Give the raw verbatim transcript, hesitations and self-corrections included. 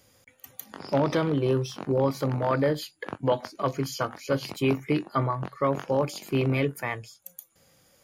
"Autumn Leaves" was a modest box office success, chiefly among Crawford's female fans.